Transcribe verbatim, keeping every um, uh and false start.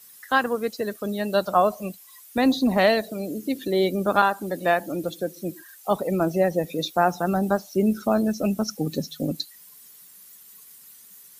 gerade wo wir telefonieren, da draußen Menschen helfen, sie pflegen, beraten, begleiten, unterstützen, auch immer sehr, sehr viel Spaß, weil man was Sinnvolles und was Gutes tut.